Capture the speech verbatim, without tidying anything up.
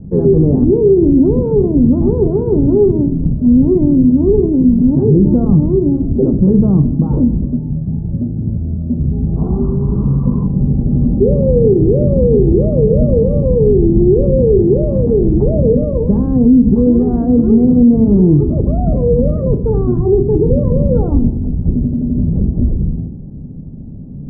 La pelea. ¿Estás listo? ¿Lo suelto? Va. Ya ahí juega el nene. ¡Eh! ¡Revivió a nuestro, a nuestro querido amigo!